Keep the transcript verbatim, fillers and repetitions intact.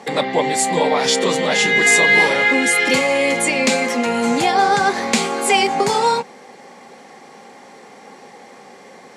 Напомни снова, что значит быть собой. Встретит меня тепло.